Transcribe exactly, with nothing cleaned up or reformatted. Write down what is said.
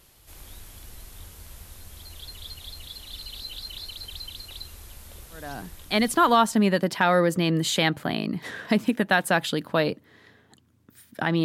And it's not lost on me that the tower was named the Champlain. I think that that's actually quite, I mean,